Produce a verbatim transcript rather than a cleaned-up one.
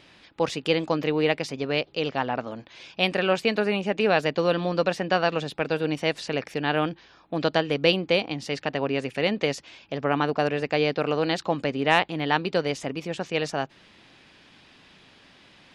por si quieren contribuir a que se lleve el galardón. Entre los cientos de iniciativas de todo el mundo presentadas, los expertos de UNICEF seleccionaron un total de veinte en seis categorías diferentes. El programa Educadores de Calle de Torrelodones competirá en el ámbito de servicios sociales adaptados